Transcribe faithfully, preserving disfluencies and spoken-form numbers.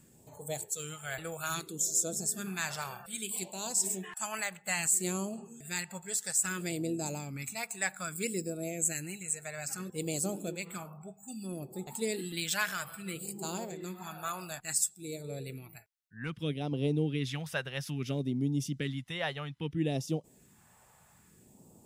Couverture euh, Laurent ou ça, ça soit majeur. Puis les critères, c'est qu'il faut que ton habitation ne vale pas plus que cent vingt mille dollars. Mais là, avec la COVID, les dernières années, les évaluations des maisons au Québec ont beaucoup monté. Donc là, les gens remplissent les critères, donc on demande d'assouplir là, les montants. Le programme Réno Région s'adresse aux gens des municipalités ayant une population